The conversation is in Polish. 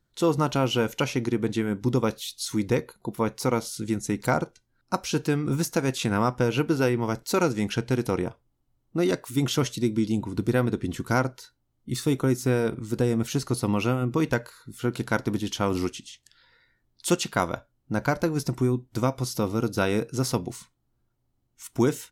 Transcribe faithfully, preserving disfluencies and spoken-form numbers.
co oznacza, że w czasie gry będziemy budować swój deck, kupować coraz więcej kart, a przy tym wystawiać się na mapę, żeby zajmować coraz większe terytoria. No i jak w większości tych buildingów dobieramy do pięciu kart i w swojej kolejce wydajemy wszystko, co możemy, bo i tak wszelkie karty będzie trzeba odrzucić. Co ciekawe, na kartach występują dwa podstawowe rodzaje zasobów. Wpływ